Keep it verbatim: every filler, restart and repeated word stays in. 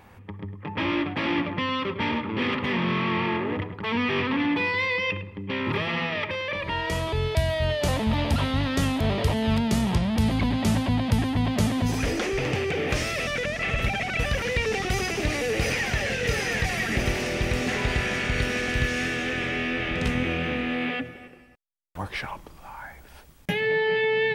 Workshop.